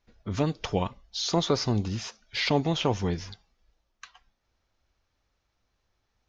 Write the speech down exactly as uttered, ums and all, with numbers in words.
vingt-trois, cent soixante-dix Chambon-sur-Voueize